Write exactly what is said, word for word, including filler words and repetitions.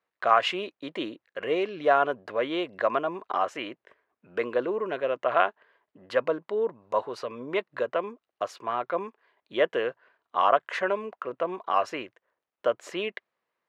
काशी इति रेल्यानद्वये गमनम् आसीत् बेङ्गलूरुनगरतः जबल्पूर् बहु सम्यक् गतम् अस्माकं यत् आरक्षणं कृतम् आसीत् तत् सीट्